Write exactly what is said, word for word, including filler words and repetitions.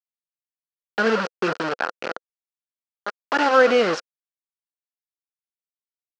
I'm going to be thinking about it. Whatever it is.